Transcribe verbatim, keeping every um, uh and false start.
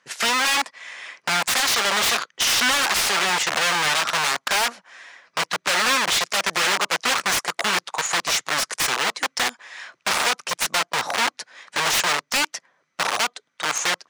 בפינלנד נמצא שבמשך שני עשורים שבהם נערך המעקב, מטופלים בשיטת הדיאלוג הפתוח נזקקו לתקופות אשפוז קצרות יותר, פחות קצבת נכות ומשמעותית פחות תרופות